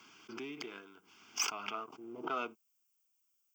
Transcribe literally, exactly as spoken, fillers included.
değil yani. Sahra ne kadar